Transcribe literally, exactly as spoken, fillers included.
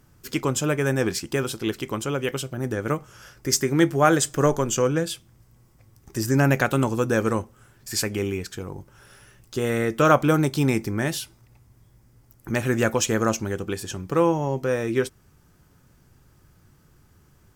λευκή κονσόλα και δεν έβρισκε. Και έδωσε τη λευκή κονσόλα διακόσια πενήντα ευρώ, τη στιγμή που άλλες Pro κονσόλες τις δίνανε εκατόν ογδόντα ευρώ στις αγγελίες, ξέρω εγώ. Και τώρα πλέον εκεί είναι οι τιμές. Μέχρι διακόσια ευρώ, ας πούμε, για το PlayStation Pro, γύρω